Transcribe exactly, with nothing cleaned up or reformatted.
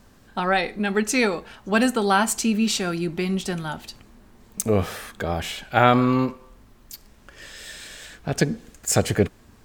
All right, number two. What is the last T V show you binged and loved? Oh, gosh. Um, that's a such a good